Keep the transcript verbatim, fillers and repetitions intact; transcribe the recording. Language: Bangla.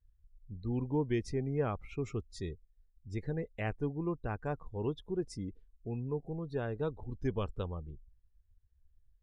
দুর্গ বেছে নিয়ে আফসোস হচ্ছে, যেখানে এতগুলো টাকা খরচ করেছি অন্য কোনো জায়গা ঘুরতে পারতাম আমি।